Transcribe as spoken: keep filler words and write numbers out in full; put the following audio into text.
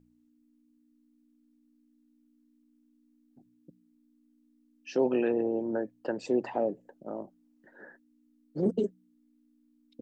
شغل م- تمشية حال اه